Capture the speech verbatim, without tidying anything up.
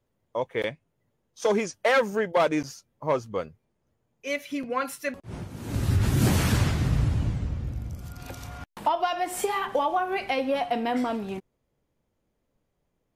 Okay. So he's everybody's husband. If he wants to. Oba besia wa worry eye emema mi.